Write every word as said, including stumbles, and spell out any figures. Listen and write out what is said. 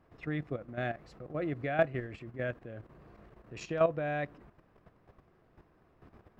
three foot max. But what you've got here is you've got the, the shell back